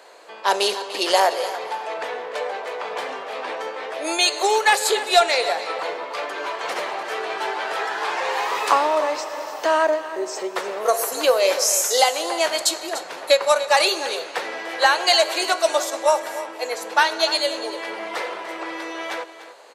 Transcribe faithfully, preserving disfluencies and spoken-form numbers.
a mis pilares, mi cuna pionera. Ahora es tarde, señor. Rocío es la niña de Chipión, que por cariño la han elegido como su voz en España y en el mundo.